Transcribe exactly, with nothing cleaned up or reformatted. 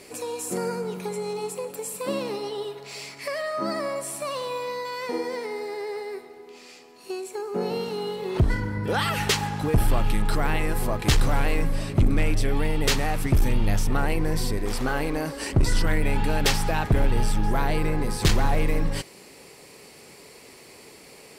Quit fucking crying, fucking crying. You majoring in everything that's minor. Shit is minor. This train ain't gonna stop, girl. It's you riding, it's you riding.